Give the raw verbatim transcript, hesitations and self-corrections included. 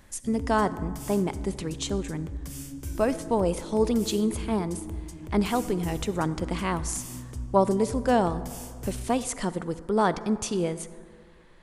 In the garden, they met the three children, both boys holding Jean's hands and helping her to run to the house, while the little girl, her face covered with blood and tears,